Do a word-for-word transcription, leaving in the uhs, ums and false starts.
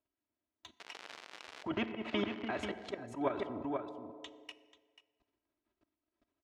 Ku diddifi a tsakiyar duwatsu.